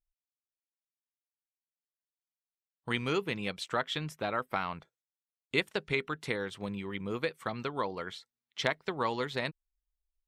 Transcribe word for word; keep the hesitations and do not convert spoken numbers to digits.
Remove any obstructions that are found. If the paper tears when you remove it from the rollers, check the rollers and